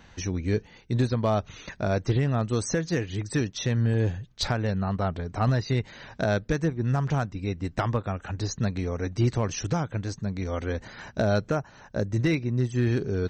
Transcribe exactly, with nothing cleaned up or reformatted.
주요 인도점바 드링안조 서제 rigzu chemu chale nandare danashi bedev namcha dige di dambagar contest nagi yore di thol shuda contest nagi yore ta didegi niju